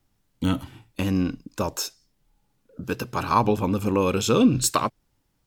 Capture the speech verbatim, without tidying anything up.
Ja. En dat bij de parabel van de verloren zoon staat